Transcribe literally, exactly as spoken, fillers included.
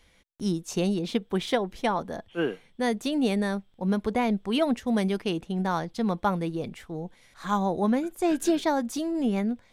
以前也是不售票的。是。那今年呢，我们不但不用出门就可以听到这么棒的演出。好，我们在介绍今年